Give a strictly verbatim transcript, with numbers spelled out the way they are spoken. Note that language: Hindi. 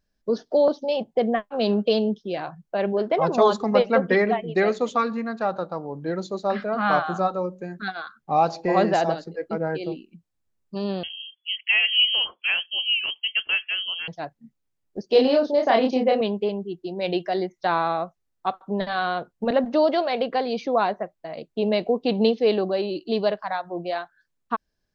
उसको उसने इतना मेंटेन किया। पर बोलते ना अच्छा, मौत उसको पे तो मतलब डेढ़ किसका ही डेढ़ बस। सौ साल जीना चाहता था वो। डेढ़ सौ साल तो यार काफी हाँ। ज्यादा होते हैं हाँ, आज के बहुत ज्यादा हिसाब से होते देखा जाए उसके तो। लिए। हम्म। चाहते हैं। उसके लिए उसने सारी चीजें मेंटेन की थी, मेडिकल स्टाफ अपना, मतलब जो जो मेडिकल इशू आ सकता है कि मेरे को किडनी फेल हो गई, लीवर खराब हो गया,